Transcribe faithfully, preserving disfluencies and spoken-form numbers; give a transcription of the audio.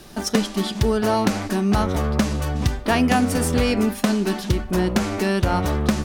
Hast richtig Urlaub gemacht, dein ganzes Leben für'n Betrieb mitgedacht.